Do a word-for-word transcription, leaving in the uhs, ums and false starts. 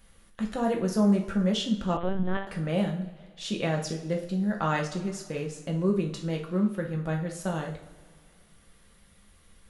"I thought it was only permission, Papa, not command," she answered, lifting her eyes to his face and moving to make room for him by her side.